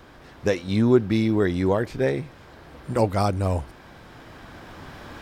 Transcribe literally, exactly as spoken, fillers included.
that you would be where you are today? Oh, God, no.